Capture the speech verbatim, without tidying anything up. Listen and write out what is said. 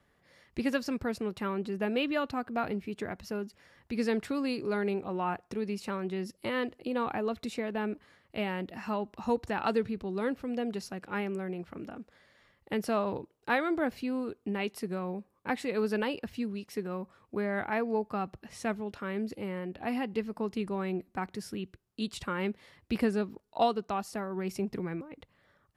because of some personal challenges that maybe I'll talk about in future episodes, because I'm truly learning a lot through these challenges. And, you know, I love to share them and help hope that other people learn from them just like I am learning from them. And so I remember a few nights ago, actually it was a night a few weeks ago, where I woke up several times and I had difficulty going back to sleep each time because of all the thoughts that were racing through my mind.